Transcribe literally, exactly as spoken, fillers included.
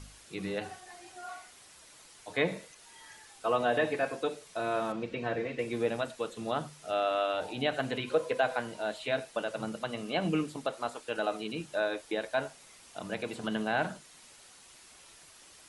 gitu ya. Oke, kalau nggak ada kita tutup uh, meeting hari ini. Thank you very much buat semua. Uh, ini akan di-record, kita akan uh, share kepada teman-teman yang yang belum sempat masuk ke dalam ini. Uh, biarkan uh, mereka bisa mendengar.